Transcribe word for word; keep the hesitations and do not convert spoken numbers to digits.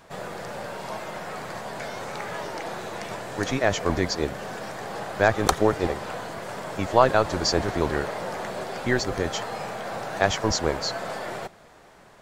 Richie Ashburn digs in. Back in the fourth inning. He flied out to the center fielder. Here's the pitch. Ashburn swings.